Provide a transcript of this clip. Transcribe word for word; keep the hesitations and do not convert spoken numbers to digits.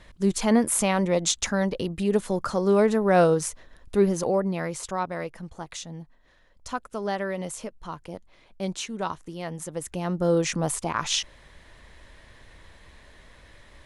Lieutenant Sandridge turned a beautiful couleur de rose through his ordinary strawberry complexion, tucked the letter in his hip pocket, and chewed off the ends of his gamboge mustache.